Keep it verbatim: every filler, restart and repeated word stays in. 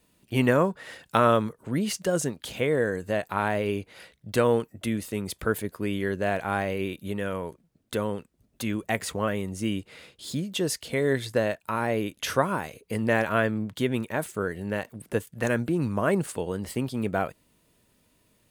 You know, um, Reese doesn't care that I don't do things perfectly or that I, you know, don't do X, Y, and Z. He just cares that I try and that I'm giving effort and that that, that I'm being mindful and thinking about